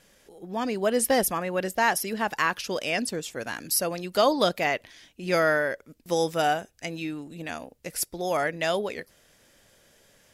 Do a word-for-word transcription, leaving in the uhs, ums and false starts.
Mommy, what is this? Mommy, what is that? So you have actual answers for them. So when you go look at your vulva and you, you know, explore, know what you're